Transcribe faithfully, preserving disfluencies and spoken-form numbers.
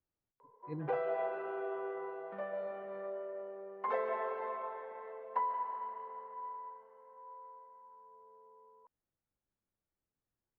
كده.